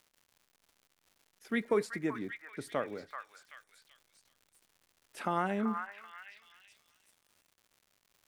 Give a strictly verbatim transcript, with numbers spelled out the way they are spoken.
Three quotes to give you to start with. Time